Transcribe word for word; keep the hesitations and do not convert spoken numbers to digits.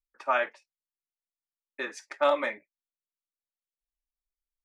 typed, "It's coming."